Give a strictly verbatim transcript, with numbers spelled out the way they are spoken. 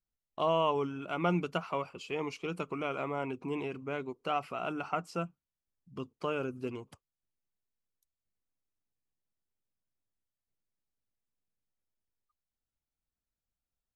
اه، والامان بتاعها وحش، هي مشكلتها كلها الامان، اتنين ايرباج وبتاع، في اقل حادثة بتطير الدنيا.